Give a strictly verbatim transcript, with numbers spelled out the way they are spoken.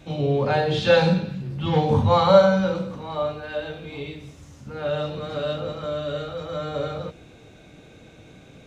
أشد خلقا من السماء